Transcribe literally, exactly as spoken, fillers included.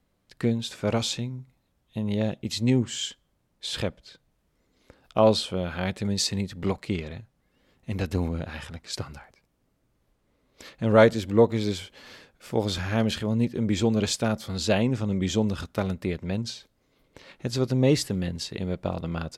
kunst, verrassing en ja, iets nieuws schept. Als we haar tenminste niet blokkeren. En dat doen we eigenlijk standaard. En writer's block is dus volgens haar misschien wel niet een bijzondere staat van zijn van een bijzonder getalenteerd mens. Het is wat de meeste mensen in bepaalde mate